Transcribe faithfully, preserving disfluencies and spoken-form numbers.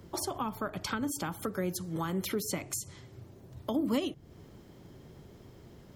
also offer a ton of stuff for grades one through six. Oh, wait.